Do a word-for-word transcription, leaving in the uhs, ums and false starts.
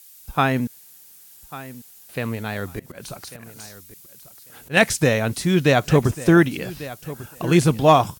time, time. Family and I are big Red Sox fans. The next day, on Tuesday, October thirtieth, Elisa Bloch